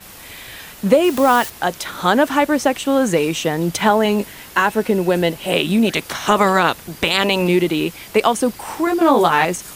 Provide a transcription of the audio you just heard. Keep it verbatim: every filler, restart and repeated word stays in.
They brought a ton of hypersexualization, telling African women, hey, you need to cover up, banning nudity. They also criminalized